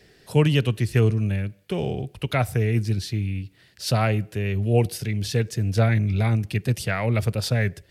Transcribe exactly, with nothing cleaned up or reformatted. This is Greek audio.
χώρια το τι θεωρούν το, το κάθε agency site, WordStream, Search Engine, Land και τέτοια, όλα αυτά τα site